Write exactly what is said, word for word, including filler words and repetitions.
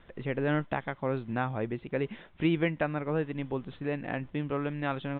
সেটা যেন টাকা খরচ না হয় বেসিক্যালি ফ্রি ইভেন্ট টানার কথাই তিনি বলতেছিলেন অ্যান্ড পিন প্রবলেম নিয়ে আলোচনা